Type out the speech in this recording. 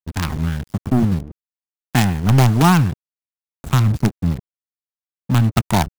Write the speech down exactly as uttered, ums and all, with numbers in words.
กล่าวมาสักครู่หนึ่งแต่เรามองว่าความสุขเนี่ยมันประกอบ